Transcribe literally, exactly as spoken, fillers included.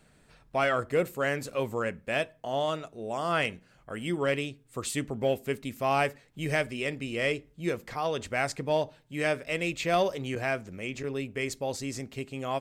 by our good friends over at BetOnline. Are you ready for Super Bowl fifty-five? You have the N B A, you have college basketball, you have N H L, and you have the Major League Baseball season kicking off